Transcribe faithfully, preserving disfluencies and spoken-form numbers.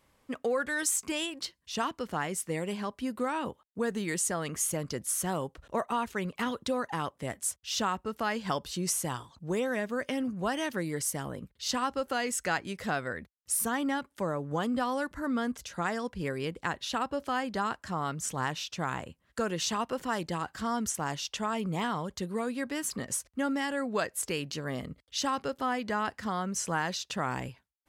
Order stage? Shopify's there to help you grow. Whether you're selling scented soap or offering outdoor outfits, Shopify helps you sell. Wherever and whatever you're selling, Shopify's got you covered. Sign up for a one dollar per month trial period at shopify.com slash try. Go to shopify.com slash try now to grow your business, no matter what stage you're in. Shopify.com slash try.